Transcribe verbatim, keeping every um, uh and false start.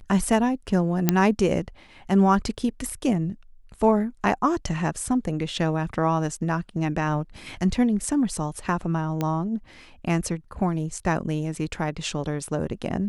I said I'd kill one, and I did, and want to keep the skin, for I ought to have something to show after all this knocking about and turning somersaults half a mile long," answered Corny stoutly as he tried to shoulder his load again.